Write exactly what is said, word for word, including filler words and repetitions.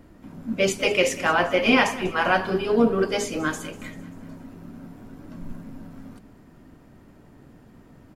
Beste kezka bat ere azpimarratu digu Lurdes Imazek.